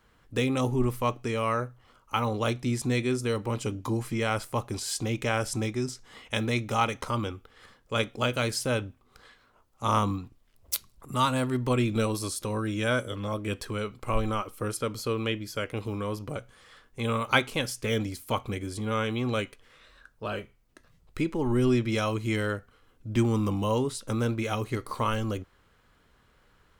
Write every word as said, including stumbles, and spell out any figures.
They know who the fuck they are. I don't like these niggas. They're a bunch of goofy ass fucking snake ass niggas, and they got it coming. Like like I said, um, not everybody knows the story yet, and I'll get to it. Probably not first episode, maybe second, who knows? But you know, I can't stand these fuck niggas. You know what I mean? Like, like people really be out here doing the most, and then be out here crying like